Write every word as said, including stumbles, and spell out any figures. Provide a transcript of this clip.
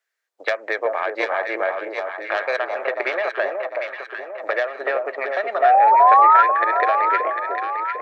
जब देखो भाजी भाजी भाजी घर के राशन के फ्री में बाजार में तो कुछ मिलता नहीं बनाने सब्जी खरीद के लाने के लिए।